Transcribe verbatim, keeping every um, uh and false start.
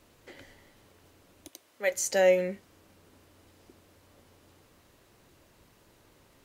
redstone,